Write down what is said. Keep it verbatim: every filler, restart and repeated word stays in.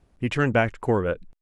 He turned back to Corbett.